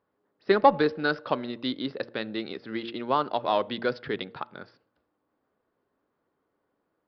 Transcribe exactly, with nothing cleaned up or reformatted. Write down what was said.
Singapore business community is expanding its reach in one of our biggest trading partners.